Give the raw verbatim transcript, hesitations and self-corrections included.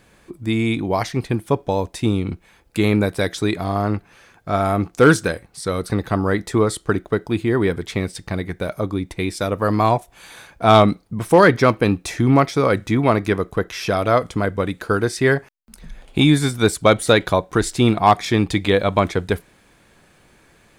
the Washington football team game that's actually on um, Thursday. So it's going to come right to us pretty quickly here. We have a chance to kind of get that ugly taste out of our mouth. Um, before I jump in too much, though, I do want to give a quick shout out to my buddy Curtis here. He uses this website called Pristine Auction to get a bunch of different